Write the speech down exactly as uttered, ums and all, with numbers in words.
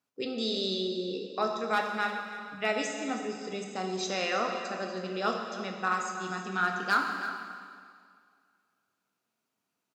Quindi ho trovato una bravissima professoressa al liceo, ci ha dato delle ottime basi di matematica